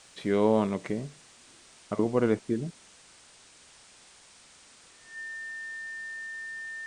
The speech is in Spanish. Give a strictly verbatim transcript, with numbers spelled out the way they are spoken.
¿O qué? ¿Algo por el estilo?